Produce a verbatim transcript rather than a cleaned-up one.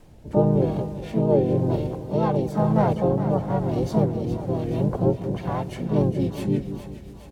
中原是位于美国亚利桑那州莫哈维县的一个人口普查实验地区。